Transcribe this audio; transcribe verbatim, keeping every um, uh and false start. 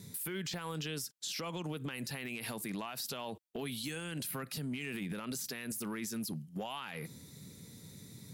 food challenges, struggled with maintaining a healthy lifestyle, or yearned for a community that understands the reasons why.